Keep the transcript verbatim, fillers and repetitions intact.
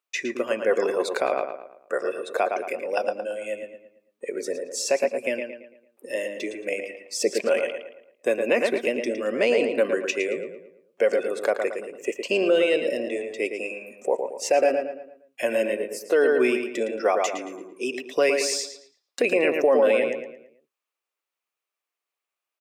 two behind Beverly Hills Cop. Beverly Hills Cop took in eleven million dollars. It was in its second weekend, and Dune made six million dollars. Then the next weekend, Dune remained number two. Beverly Hills Cop taking fifteen million dollars, and Dune taking four point seven million dollars. And then in its third week, Dune dropped to eighth place, taking in four million dollars.